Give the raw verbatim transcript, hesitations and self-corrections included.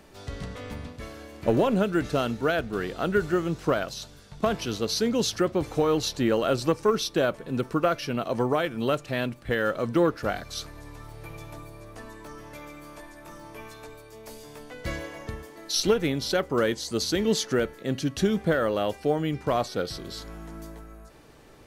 A one hundred ton Bradbury underdriven press punches a single strip of coiled steel as the first step in the production of a right and left-hand pair of door tracks. Slitting separates the single strip into two parallel forming processes.